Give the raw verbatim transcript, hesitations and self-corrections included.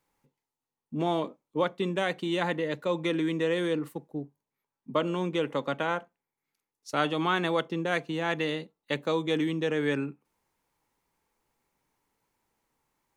mo wattindaki yahde e kawgel winde rewel fukku bannungel to Qatar. Sadio Mane wattindaki yahde e kawgel winde rewel